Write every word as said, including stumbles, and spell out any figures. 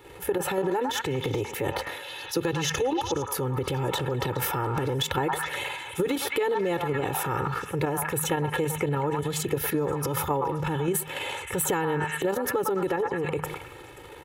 für das halbe Land stillgelegt wird. Sogar die Stromproduktion wird ja heute runtergefahren bei den Streiks. Würde ich gerne mehr darüber erfahren. Und da ist Christiane Käs genau die Richtige für unsere Frau in Paris. Christiane, lass uns mal so einen Gedanken